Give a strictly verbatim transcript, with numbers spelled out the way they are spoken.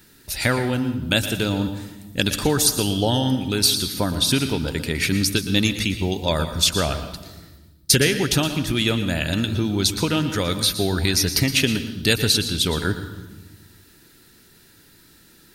heroin, methadone, and of course the long list of pharmaceutical medications that many people are prescribed. Today we're talking to a young man who was put on drugs for his attention deficit disorder